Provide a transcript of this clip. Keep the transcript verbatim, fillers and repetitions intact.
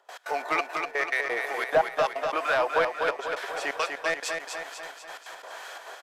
Un club, eh, un club de abuelos,